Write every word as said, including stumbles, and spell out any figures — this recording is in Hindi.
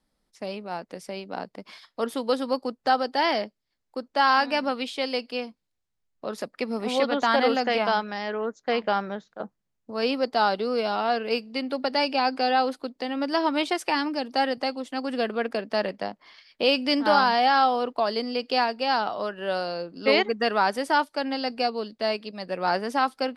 सही बात है, सही बात है। और सुबह सुबह कुत्ता, पता है, कुत्ता आ गया हम्म। भविष्य लेके, और सबके भविष्य वो तो उसका बताने रोज लग का ही गया। काम है, रोज का ही काम है उसका। वही बता रही हूँ यार, एक दिन तो पता है क्या करा उस कुत्ते ने, मतलब हमेशा स्कैम करता रहता है, कुछ ना कुछ गड़बड़ करता रहता है। एक दिन तो हाँ। आया और कॉलिन लेके आ गया, और अ, लोगों फिर। के दरवाजे साफ करने लग गया, बोलता है कि मैं दरवाजे साफ कर